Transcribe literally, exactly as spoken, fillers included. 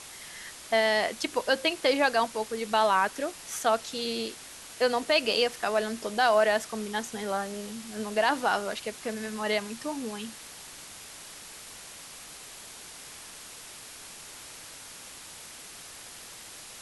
É, tipo, eu tentei jogar um pouco de Balatro, só que eu não peguei, eu ficava olhando toda hora as combinações lá e eu não gravava. Acho que é porque a minha memória é muito ruim.